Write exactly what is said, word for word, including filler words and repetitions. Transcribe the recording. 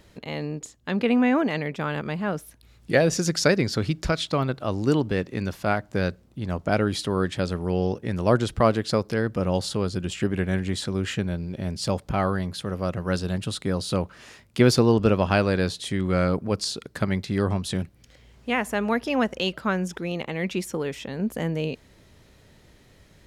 and I'm getting my own Energon at my house. Yeah, this is exciting. So he touched on it a little bit in the fact that, you know, battery storage has a role in the largest projects out there, but also as a distributed energy solution and, and self-powering sort of on a residential scale. So give us a little bit of a highlight as to uh, what's coming to your home soon. Yes, I'm working with Aecon's Green Energy Solutions, and they